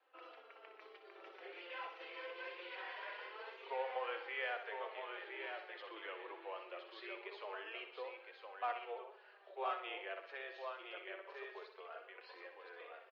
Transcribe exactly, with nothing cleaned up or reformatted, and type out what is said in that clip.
Como decía, tengo aquí en el estudio el grupo Andalusí, que son Lito, Paco, Juan y Garcés, y también, por supuesto, al presidente de